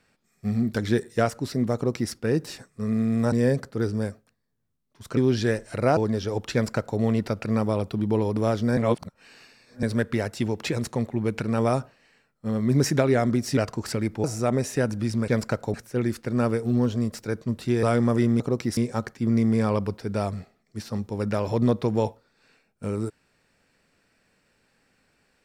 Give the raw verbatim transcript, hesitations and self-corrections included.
Mm, takže ja skúsim dva kroky späť na nie, ktoré sme tu skrivili, že rád, že občianská komunita Trnava, ale to by bolo odvážne. Dnes sme piati v občianskom klube Trnava. My sme si dali ambíciu, krátko chceli po. Za mesiac by sme občianská komunita chceli v Trnave umožniť stretnutie zaujímavými kroky s aktívnymi, alebo teda, by som povedal, hodnotovo